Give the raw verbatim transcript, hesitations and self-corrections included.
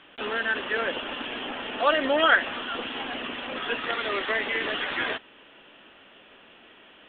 to learn how to do it. Only more. This gentleman was right here.